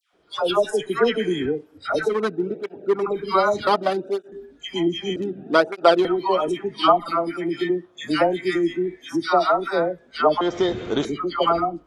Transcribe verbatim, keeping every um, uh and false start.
Security दी है। ऐसे मैंने दिल्ली के मुख्यमंत्री द्वारा सब लाइसेंस की नीति दी, लाइसेंसदारियों को अनुचित मार्ग प्रदान करने के लिए डिजाइन की गई थी, जिसका अंत है वापस से रिश्वत कमाना।